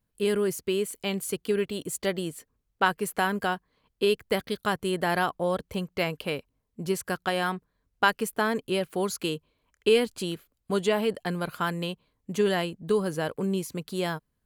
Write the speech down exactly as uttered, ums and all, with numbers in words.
Arrow space and security studies Pakistan کا ایک تحقیقاتی ادارہ اور تھنک ٹینک ہے جس کا قیام پاکستان ایئر فورس کے ایئر چیف مجاہد انور خان نے جولائی دو ہزار انیس میں کیا ۔